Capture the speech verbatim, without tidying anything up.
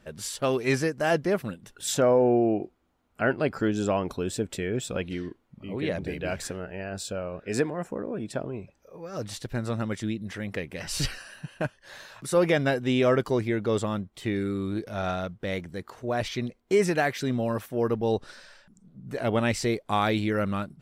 So is it that different? So aren't like cruises all inclusive too? So like you, you oh yeah, baby. Deduct some, yeah. So is it more affordable? You tell me. Well, it just depends on how much you eat and drink, I guess. So again, that, the article here goes on to uh, beg the question, is it actually more affordable? When I say I here, I'm not